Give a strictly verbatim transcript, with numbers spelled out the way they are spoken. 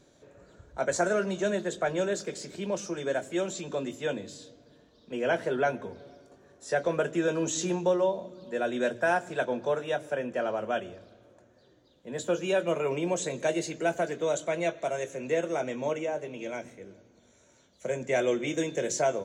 A pesar de los millones de españoles que exigimos su liberación sin condiciones, Miguel Ángel Blanco se ha convertido en un símbolo de la libertad y la concordia frente a la barbarie. En estos días nos reunimos en calles y plazas de toda España para defender la memoria de Miguel Ángel, frente al olvido interesado,